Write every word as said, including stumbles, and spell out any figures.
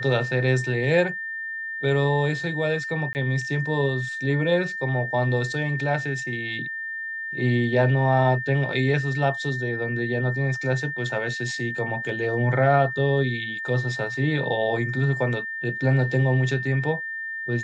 de hacer es leer, pero eso igual es como que mis tiempos libres, como cuando estoy en clases y, y ya no ha- tengo, y esos lapsos de donde ya no tienes clase, pues a veces sí como que leo un rato y cosas así, o incluso cuando de plano tengo mucho tiempo, pues